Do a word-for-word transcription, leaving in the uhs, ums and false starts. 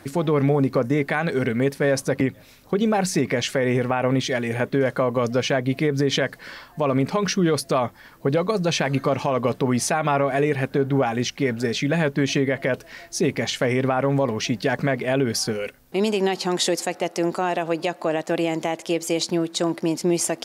Fodor Mónika dékán örömét fejezte ki, hogy immár Székesfehérváron is elérhetőek a gazdasági képzések, valamint hangsúlyozta, hogy a gazdasági kar hallgatói számára elérhető duális képzési lehetőségeket Székesfehérváron valósítják meg először. Mi mindig nagy hangsúlyt fektettünk arra, hogy gyakorlatorientált képzést nyújtsunk, mint műszaki